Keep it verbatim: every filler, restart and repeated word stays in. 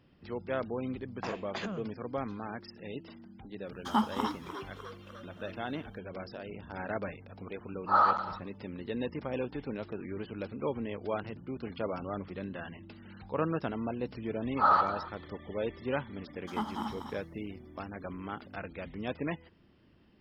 Itoophiyaa Boeing dhibba torbaaf soddomii torba Max eight jedhamee laftaa isaanii akka gabaasa haaraa bahe akkuma reefu lawwan irratti sanitti himne jennati paayilotii tun akka yuuri sun lafin dhoofne waan hedduu tolcha baan waan ofii danda'aniin qorannoo tan ammalleetti jiranii gabaasa hak tokko bahetti jira ministeera geejjiba Itoophiyaatti waan hagammaa argaa addunyaatti hime.